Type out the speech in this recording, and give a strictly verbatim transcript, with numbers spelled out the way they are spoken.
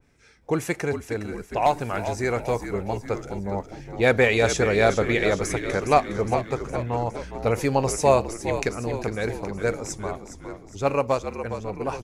كل فكرة التعاطي مع الجزيرة توك بمنطق انه يا بيع يا شراء يا ببيع يا بسكر، لا، بمنطق انه ترى في منصات يمكن انا وانت بنعرفها من غير اسماء جربت انه بلحظة